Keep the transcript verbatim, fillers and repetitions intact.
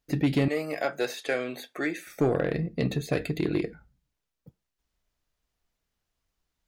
the beginning of the Stones' brief foray into psychedelia.